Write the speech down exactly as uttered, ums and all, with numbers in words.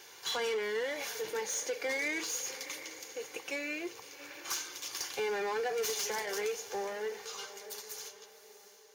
planner with my stickers, my stickers, and my mom got me this dry erase board.